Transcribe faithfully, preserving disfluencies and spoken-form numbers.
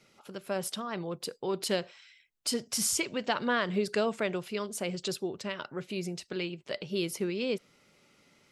for the first time, or to or to to to sit with that man whose girlfriend or fiance has just walked out, refusing to believe that he is who he is.